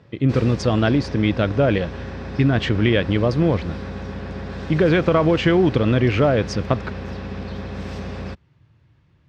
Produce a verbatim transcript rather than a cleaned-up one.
интернационалистами и так далее. Иначе влиять невозможно. И газета «Рабочее утро» наряжается под...